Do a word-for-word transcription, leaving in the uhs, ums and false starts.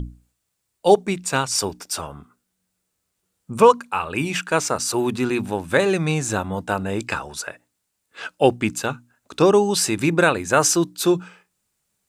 Opica sudcom. Vlk a líška sa súdili vo veľmi zamotanej kauze. Opica, ktorú si vybrali za sudcu,